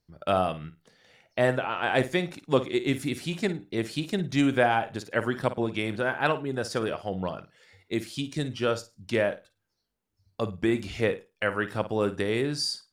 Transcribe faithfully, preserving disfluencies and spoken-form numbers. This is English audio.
Um, and I, I think, look, if if he can if he can do that just every couple of games, I don't mean necessarily a home run. If he can just get a big hit every couple of days,